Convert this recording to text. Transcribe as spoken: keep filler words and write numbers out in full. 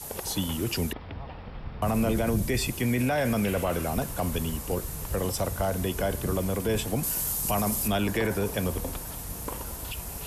CEO ചൂണ്ടി. പണം നൽകാൻ ഉദ്ദേശിക്കുന്നില്ല എന്ന നിലപാടിലാണ് കമ്പനി ഇപ്പോൾ. ഫെഡറൽ സർക്കാരിൻ്റെ ഇക്കാര്യത്തിലുള്ള നിർദ്ദേശവും പണം നൽകരുത് എന്നതും